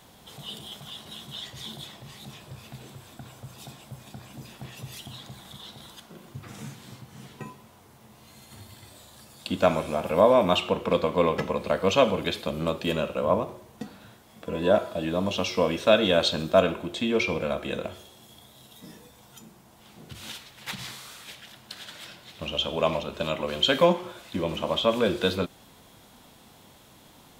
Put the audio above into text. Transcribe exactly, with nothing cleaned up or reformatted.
Quitamos la rebaba, más por protocolo que por otra cosa, porque esto no tiene rebaba, pero ya ayudamos a suavizar y a asentar el cuchillo sobre la piedra. Nos aseguramos de tenerlo bien seco y vamos a pasarle el test del...